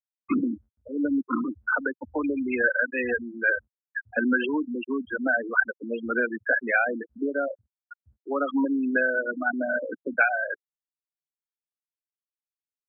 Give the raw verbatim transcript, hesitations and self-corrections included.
اولا حبيت اقول اللي هذا المجهود مجهود جماعي، واحنا في النجم الرياضي الساحلي عائله كبيره، ورغم معنا استدعاء